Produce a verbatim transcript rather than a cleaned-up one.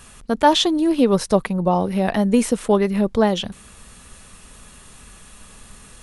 Natasha knew he was talking about her, and this afforded her pleasure.